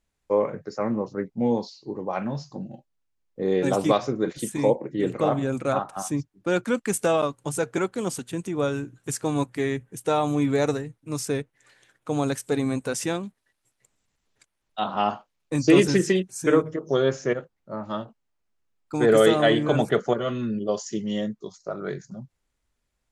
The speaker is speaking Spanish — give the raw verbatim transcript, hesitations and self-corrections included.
empezaron los ritmos urbanos como eh, El las hip, bases del hip sí, hop y el el hop y rap. el rap, Ajá, sí. sí. Pero creo que estaba, o sea, creo que en los ochenta igual es como que estaba muy verde, no sé, como la experimentación. Ajá. Sí, sí, Entonces, sí, creo sí, que puede ser. Ajá. como que Pero ahí, estaba muy ahí como verde. que fueron los cimientos, tal vez, ¿no?